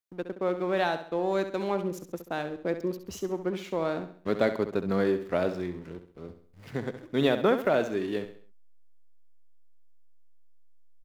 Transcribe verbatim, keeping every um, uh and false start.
тебе такое говорят, то это можно сопоставить. Поэтому спасибо большое. Вот так вот одной фразой уже. Ну, не одной фразой, я